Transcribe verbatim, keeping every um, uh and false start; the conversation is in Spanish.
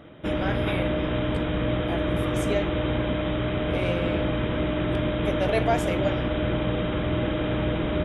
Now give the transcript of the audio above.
imagen artificial eh, que te repase y bueno.